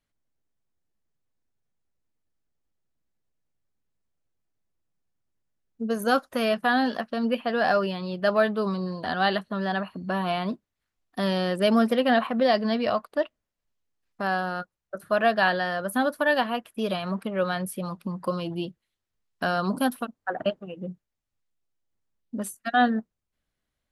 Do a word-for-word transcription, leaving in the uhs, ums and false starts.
بالظبط، هي فعلا الافلام دي حلوه قوي يعني، ده برضو من انواع الافلام اللي انا بحبها يعني. آه زي ما قلت لك انا بحب الاجنبي اكتر. ف بتفرج على بس انا بتفرج على حاجات كتير يعني، ممكن رومانسي، ممكن كوميدي، آه ممكن اتفرج على اي حاجه. بس فعلا